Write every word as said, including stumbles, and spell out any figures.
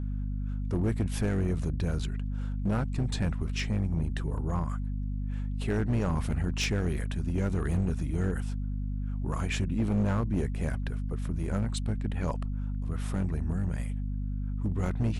The wicked fairy of the desert, not content with chaining me to a rock, carried me off in her chariot to the other end of the earth, where I should even now be a captive but for the unexpected help of a friendly mermaid, who brought me